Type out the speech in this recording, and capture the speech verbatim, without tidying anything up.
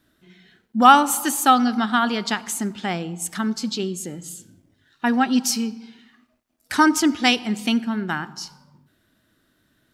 Whilst the song of Mahalia Jackson plays, Come to Jesus, I want you to contemplate and think on that.